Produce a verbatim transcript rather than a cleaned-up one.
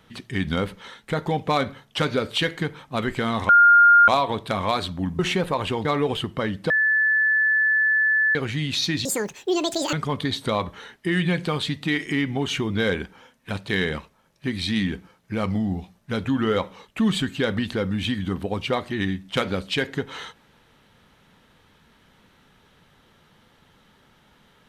et neuf qu'accompagne Tchadzatchek avec un rare Taras Boulbe. Le chef argentin Carlos Païta, énergie saisissante, une maîtrise incontestable et une intensité émotionnelle. La terre, l'exil, l'amour, la douleur, tout ce qui habite la musique de Dvorak et Tchadzatchek